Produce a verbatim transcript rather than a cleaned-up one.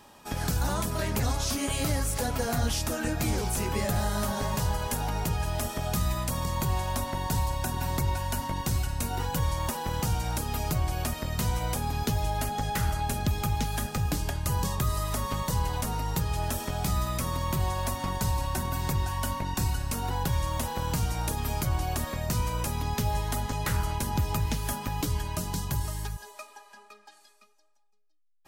Он поймет через года, что любил тебя.